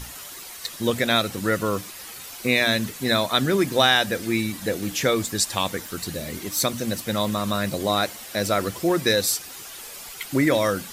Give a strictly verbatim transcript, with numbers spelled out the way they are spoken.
looking out at the river. And, you know, I'm really glad that we that we chose this topic for today. It's something that's been on my mind a lot as I record this. We are